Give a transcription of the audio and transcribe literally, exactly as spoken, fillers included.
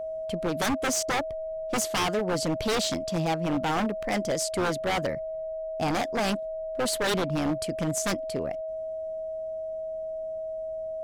To prevent this step, his father was impatient to have him bound apprentice to his brother, and at length persuaded him to consent to it.